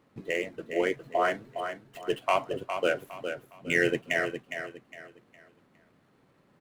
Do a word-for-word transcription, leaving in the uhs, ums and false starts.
day, the boy climbed to the top of the cliff near the camera, the camera, the camera, the camera, the camera.